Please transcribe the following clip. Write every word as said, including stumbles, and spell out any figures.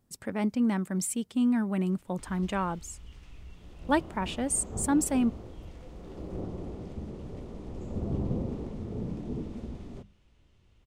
is preventing them from seeking or winning full-time jobs. Like Precious, some say